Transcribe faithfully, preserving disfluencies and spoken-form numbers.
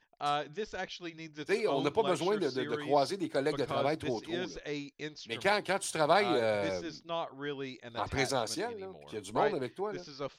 Uh, this actually needs its own on n'a pas besoin de, de, de croiser des collègues de travail trop trop. Mais quand, quand tu travailles euh, uh, really en présentiel, là, qu'il y a du monde right? avec toi, this là. Is a